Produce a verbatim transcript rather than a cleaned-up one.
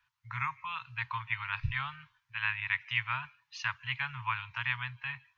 Grupo de configuración de la directiva se aplican voluntariamente